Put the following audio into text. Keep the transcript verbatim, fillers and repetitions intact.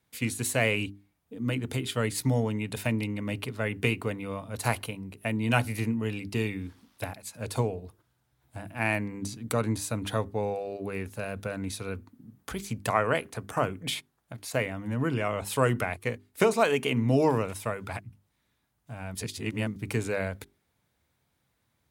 If you used to say, make the pitch very small when you're defending and make it very big when you're attacking, and United didn't really do that at all. Uh, and got into some trouble with uh, Burnley's sort of pretty direct approach, I have to say. I mean, they really are a throwback. It feels like they're getting more of a throwback, um, because uh,